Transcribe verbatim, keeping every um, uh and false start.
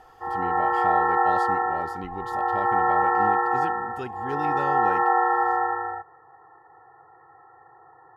to me about how like awesome it was, and he would stop talking about it. I'm like, is it like really though? Like,